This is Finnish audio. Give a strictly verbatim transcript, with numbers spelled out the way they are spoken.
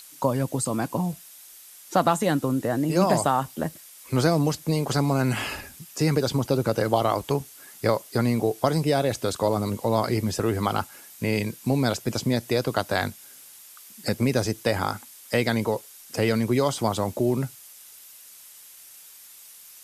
joku somekohu? Sä oot asiantuntija, niin Joo. mitä sä ajattelet? No se on musta niinku semmoinen, siihen pitäisi musta etukäteen varautua. Jo, jo niinku, varsinkin järjestöissä, kun ollaan, ollaan ihmisryhmänä, niin mun mielestä pitäisi miettiä etukäteen, että mitä sitten tehdään. Eikä niinku, se ei ole niinku jos, vaan se on kun.